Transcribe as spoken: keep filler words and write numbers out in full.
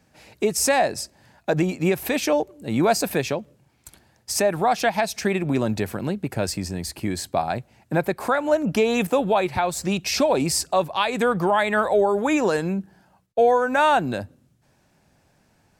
It says, uh, the, the official, a U S official, said Russia has treated Whelan differently because he's an accused spy, and that the Kremlin gave the White House the choice of either Griner or Whelan or none.